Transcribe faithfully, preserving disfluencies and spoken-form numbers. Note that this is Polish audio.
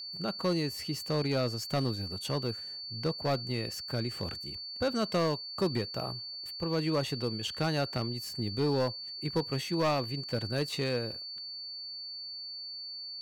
Na koniec historia ze Stanów Zjednoczonych, dokładnie z Kalifornii. Pewna to kobieta wprowadziła się do mieszkania, tam nic nie było i poprosiła w internecie